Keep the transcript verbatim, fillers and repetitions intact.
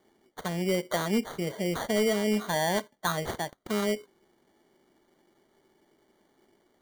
佢要趕住去西灣河大石堆。